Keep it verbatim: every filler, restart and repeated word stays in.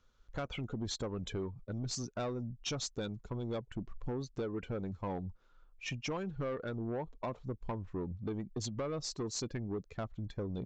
Catherine could be stubborn too, and Missus Allen just then coming up to propose their returning home, she joined her and walked out of the pump room, leaving Isabella still sitting with Captain Tilney.